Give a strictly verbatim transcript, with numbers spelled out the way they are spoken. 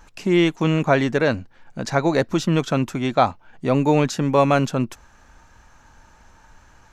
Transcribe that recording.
터키 군 관리들은 자국 에프 십육 전투기가 영공을 침범한 전투